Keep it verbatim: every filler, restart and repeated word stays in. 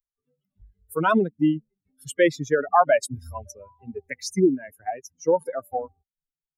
Voornamelijk die gespecialiseerde arbeidsmigranten in de textielnijverheid zorgden ervoor